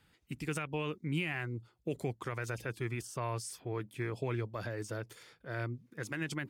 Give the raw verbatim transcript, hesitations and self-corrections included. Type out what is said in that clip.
Itt igazából milyen okokra vezethető vissza az, hogy hol jobb a helyzet? Ez menedzsment